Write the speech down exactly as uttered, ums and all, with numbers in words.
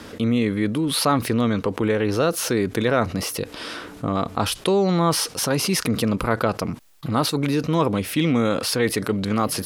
Имею в виду сам феномен популяризации толерантности. А что у нас с российским кинопрокатом? У нас выглядит нормой фильмы с рейтингом двенадцать